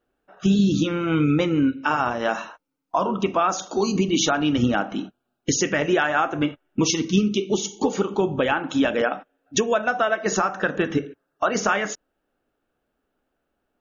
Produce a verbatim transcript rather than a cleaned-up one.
तीहिम मिन आया, और उनके पास कोई भी निशानी नहीं आती। इससे पहली आयात में मुशरिकीन के उस कुफ्र को बयान किया गया जो वो अल्लाह ताला के साथ करते थे, और इस आयत